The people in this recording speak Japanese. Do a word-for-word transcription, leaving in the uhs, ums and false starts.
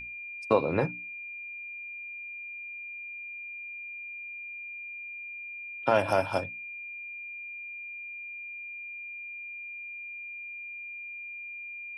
そうだね。はいはいはい。